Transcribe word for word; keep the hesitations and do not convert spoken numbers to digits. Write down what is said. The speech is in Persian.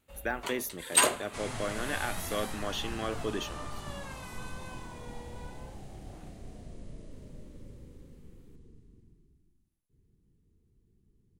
دم قسط می‌خرید. در پایان اقساط ماشین مال خود شماست.